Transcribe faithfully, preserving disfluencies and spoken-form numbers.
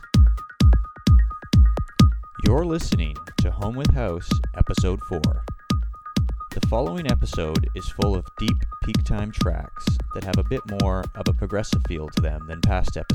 You're listening to Home with House, Episode four. The following episode is full of deep peak time tracks that have a bit more of a progressive feel to them than past episodes.